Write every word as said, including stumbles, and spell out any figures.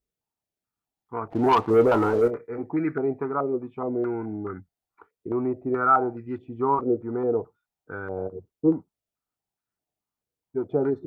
Ottimo, ottimo, è bello. E, e quindi per integrarlo, diciamo, in un, in un itinerario di dieci giorni più o meno, eh, tu- cioè,